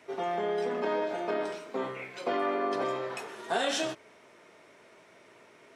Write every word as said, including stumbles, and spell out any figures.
Un jour